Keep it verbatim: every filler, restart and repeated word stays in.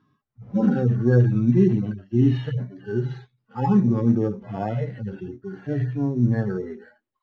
What I've read in many of these sentences, I'm going to apply as a professional narrator.